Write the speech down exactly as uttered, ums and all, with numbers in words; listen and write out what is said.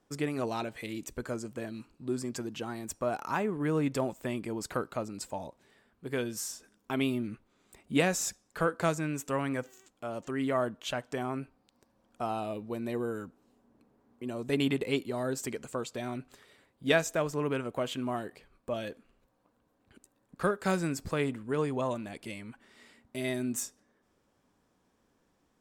was getting a lot of hate because of them losing to the Giants, but I really don't think it was Kirk Cousins' fault because, I mean, yes, Kirk Cousins throwing a, th- a three-yard check down uh, when they were, you know, they needed eight yards to get the first down. Yes, that was a little bit of a question mark, but Kirk Cousins played really well in that game. And